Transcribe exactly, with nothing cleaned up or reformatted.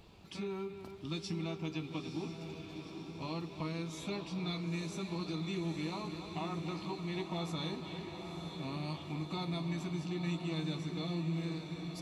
लक्ष्य मिला था जनपद को और पैंसठ नॉमिनेशन बहुत जल्दी हो गया। आठ दस लोग मेरे पास आए, आ, उनका नॉमिनेशन इसलिए नहीं किया जा सका, उनमें